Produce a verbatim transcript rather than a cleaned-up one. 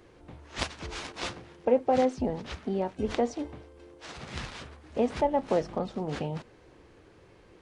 Preparación y aplicación. Esta la puedes consumir en